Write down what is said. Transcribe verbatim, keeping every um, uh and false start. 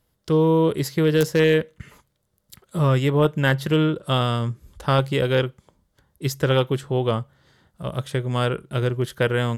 तो इसकी वजह से ये बहुत नेचुरल था कि अगर इस तरह का कुछ होगा, अक्षय कुमार अगर कुछ कर रहे होंगे